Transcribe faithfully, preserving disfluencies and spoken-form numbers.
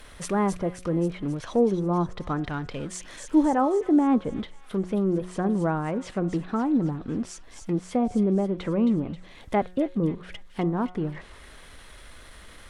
This last explanation was wholly lost upon Dantes, who had always imagined, from seeing the sun rise from behind the mountains and set in the Mediterranean, that it moved and not the earth.